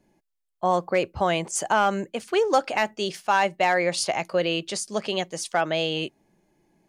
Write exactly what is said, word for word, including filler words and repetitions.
All great points. Um, if we look at the five barriers to equity, just looking at this from a